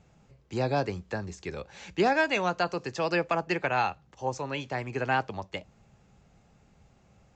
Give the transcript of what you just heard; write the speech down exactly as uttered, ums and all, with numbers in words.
ビアガーデン行ったんですけど、ビアガーデン終わった後ってちょうど酔っ払ってるから、放送のいいタイミングだなと思って。